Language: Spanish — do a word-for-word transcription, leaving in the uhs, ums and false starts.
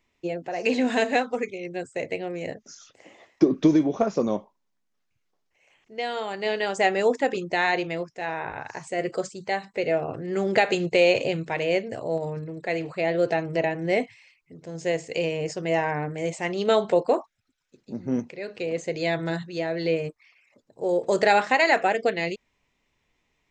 bien para que lo haga porque no sé, tengo miedo. ¿Tú, tú dibujas o no? No, no, no, o sea, me gusta pintar y me gusta hacer cositas, pero nunca pinté en pared o nunca dibujé algo tan grande. Entonces, eh, eso me da, me desanima un poco y Ujú. creo que sería más viable o, o trabajar a la par con alguien